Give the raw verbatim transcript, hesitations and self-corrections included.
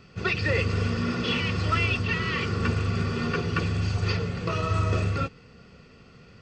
Fix it! Yes, we can!